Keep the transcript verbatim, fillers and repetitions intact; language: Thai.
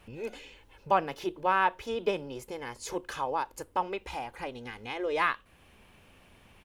บอลนะคิดว่าพี่เดนนิสเนี่ยนะชุดเขาอะจะต้องไม่แพ้ใครในงานแน่เลยอะ